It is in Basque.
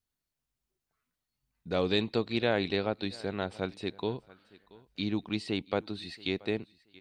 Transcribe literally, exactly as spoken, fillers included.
Dauden tokira ailegatu izana azaltzeko hiru krisi aipatu zizkieten